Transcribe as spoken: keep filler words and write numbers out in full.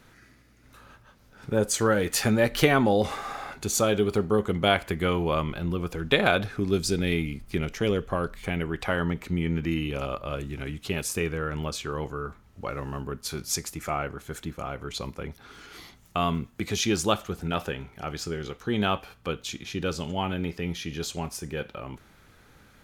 That's right. And that camel decided with her broken back to go um, and live with her dad, who lives in a, you know, trailer park kind of retirement community. Uh, uh, you know, you can't stay there unless you're over, I don't remember, it's sixty-five or fifty-five or something. Um, because she is left with nothing. Obviously, there's a prenup, but she, she doesn't want anything. She just wants to get um,